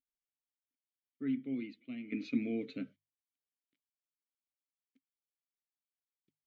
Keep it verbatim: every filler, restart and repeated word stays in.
Three boys playing in some water.